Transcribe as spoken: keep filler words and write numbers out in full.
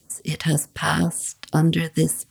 It has passed under this